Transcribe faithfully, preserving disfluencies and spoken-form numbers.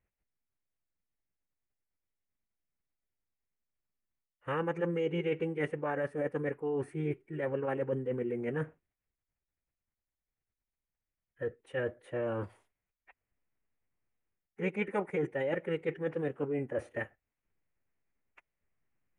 हाँ मतलब मेरी रेटिंग जैसे बारह सौ है तो मेरे को उसी लेवल वाले बंदे मिलेंगे ना। अच्छा अच्छा। क्रिकेट कब खेलता है यार? क्रिकेट में तो मेरे को भी इंटरेस्ट है।